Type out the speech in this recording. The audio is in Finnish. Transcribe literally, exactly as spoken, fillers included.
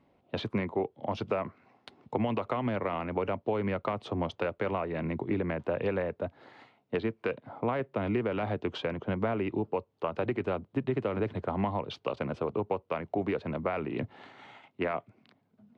Ja sitten niinku on sitä, kun on monta kameraa, niin voidaan poimia katsomosta ja pelaajien niinku ilmeitä ja eleitä. Ja sitten laittaa ne live-lähetykseen, niin kun ne väliin upottaa. Tämä digitaali, digitaalinen tekniikka mahdollistaa sen, että sä voit upottaa niin kuvia sinne väliin. Ja